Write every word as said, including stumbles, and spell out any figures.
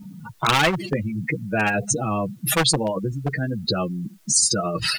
I think that, um, first of all, this is the kind of dumb stuff